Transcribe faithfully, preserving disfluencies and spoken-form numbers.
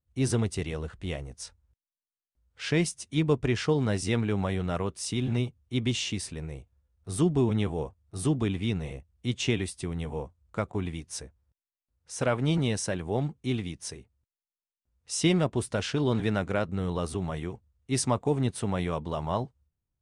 и заматерелых пьяниц. шесть. Ибо пришел на землю мою народ сильный и бесчисленный, зубы у него, зубы львиные, и челюсти у него, как у львицы. Сравнение со львом и львицей. семь. Опустошил он виноградную лозу мою, и смоковницу мою обломал,